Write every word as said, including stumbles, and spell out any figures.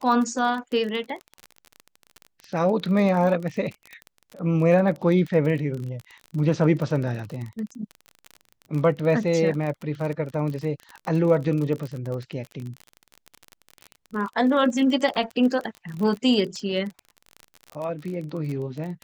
कौन सा फेवरेट है? साउथ में यार वैसे मेरा ना कोई फेवरेट हीरो नहीं है. मुझे सभी पसंद आ जाते हैं. अच्छा। बट वैसे अच्छा। मैं प्रिफर करता हूँ जैसे अल्लू अर्जुन मुझे पसंद है उसकी एक्टिंग. हाँ, अल्लू अर्जुन की तो एक्टिंग तो होती ही अच्छी है। और भी एक दो हीरोज हैं